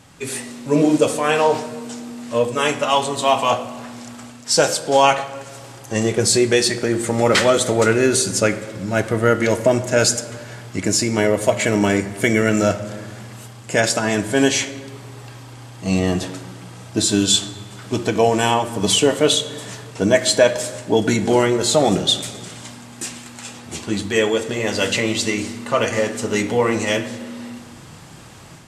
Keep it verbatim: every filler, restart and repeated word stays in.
We've removed the final of nine thousandths off of Seth's block, and you can see basically from what it was to what it is. It's like my proverbial thumb test. You can see my reflection of my finger in the cast iron finish, and this is good to go now for the surface. The next step will be boring the cylinders. Please bear with me as I change the cutter head to the boring head.